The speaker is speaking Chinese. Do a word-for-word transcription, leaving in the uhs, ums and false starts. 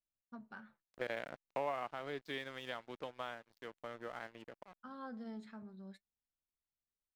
好吧。对，偶尔还会追那么一两部动漫，有朋友给我安利的话。啊，对，差不多是。